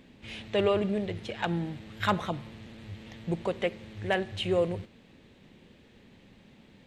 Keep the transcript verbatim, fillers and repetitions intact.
te loolu ñun dañ ci am xam-xam bu ko teg lal ci yoonu